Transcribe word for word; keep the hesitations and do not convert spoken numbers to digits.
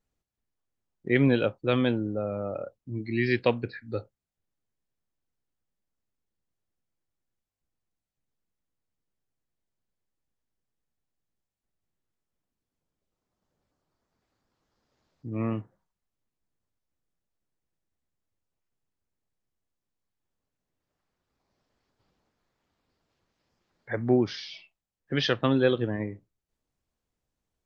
ايه من الافلام ال- الانجليزي طب بتحبها؟ مم. بحبوش. بحبش الافلام اللي هي الغنائيه.